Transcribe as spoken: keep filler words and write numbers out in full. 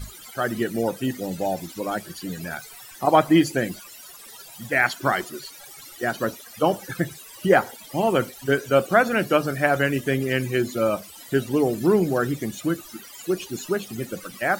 try to get more people involved is what I can see in that. How about these things? Gas prices. Gas prices. Don't, yeah. Oh, the, the, the president doesn't have anything in his uh, his little room where he can switch switch the switch to get the gas